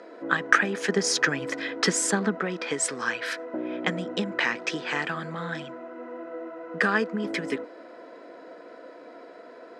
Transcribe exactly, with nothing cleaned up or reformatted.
I pray for the strength to celebrate his life and the impact he had on mine. Guide me through the